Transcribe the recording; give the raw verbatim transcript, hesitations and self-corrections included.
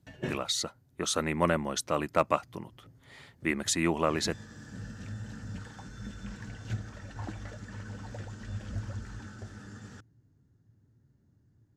tilassa, jossa niin monenmoista oli tapahtunut. Viimeksi juhlalliset